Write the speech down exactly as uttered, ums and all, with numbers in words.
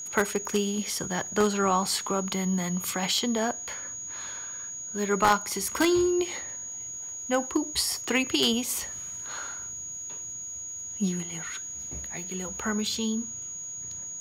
perfectly so that those are all scrubbed and then freshened up. Litter box is clean. No poops. Three P's. You little, are you a little per machine?